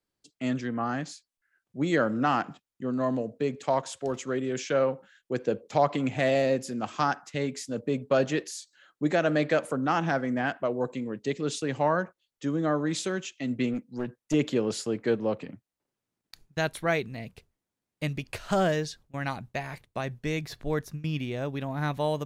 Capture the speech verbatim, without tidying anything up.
Andrew Mize. We are not your normal big talk sports radio show with the talking heads and the hot takes and the big budgets. We got to make up for not having that by working ridiculously hard, doing our research, and being ridiculously good looking. That's right, Nick. And because we're not backed by big sports media, we don't have all the